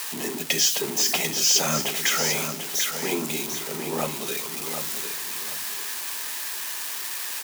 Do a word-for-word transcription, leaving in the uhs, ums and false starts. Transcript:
and in the distance came the sound of trains ringing and rumbling.